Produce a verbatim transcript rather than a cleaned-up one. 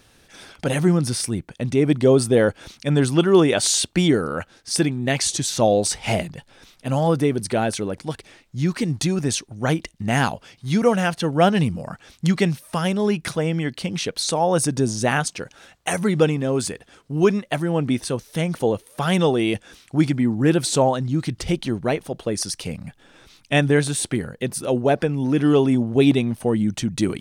But everyone's asleep, and David goes there, and there's literally a spear sitting next to Saul's head. And all of David's guys are like, look, you can do this right now. You don't have to run anymore. You can finally claim your kingship. Saul is a disaster. Everybody knows it. Wouldn't everyone be so thankful if finally we could be rid of Saul and you could take your rightful place as king? And there's a spear. It's a weapon literally waiting for you to do it.